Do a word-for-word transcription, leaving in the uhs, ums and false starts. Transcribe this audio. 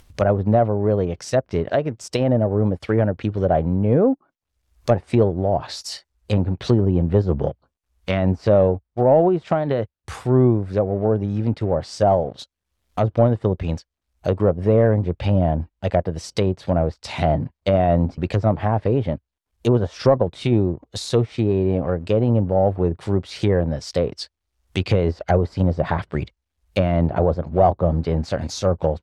but I was never really accepted. I could stand in a room with three hundred people that I knew, but feel lost and completely invisible. And so we're always trying to prove that we're worthy even to ourselves. I was born in the Philippines. I grew up there in Japan. I got to the States when I was ten. And because I'm half Asian, it was a struggle too, associating or getting involved with groups here in the States because I was seen as a half-breed and I wasn't welcomed in certain circles.